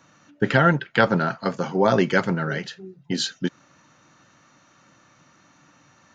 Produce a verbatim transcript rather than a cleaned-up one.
The current governor of the Hawalli Governorate is Lt.